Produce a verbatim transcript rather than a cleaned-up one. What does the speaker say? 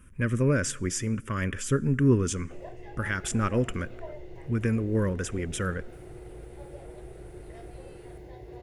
Nevertheless, we seem to find certain dualism, perhaps not ultimate, within the world as we observe it.